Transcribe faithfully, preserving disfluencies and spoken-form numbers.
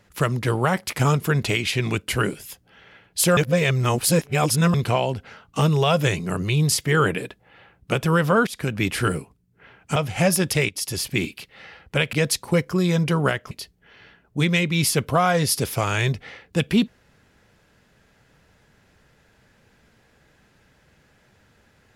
from direct confrontation with truth. Surveyamnosit called unloving or mean-spirited, but the reverse could be true. Of hesitates to speak, but it gets quickly and directly. We may be surprised to find that people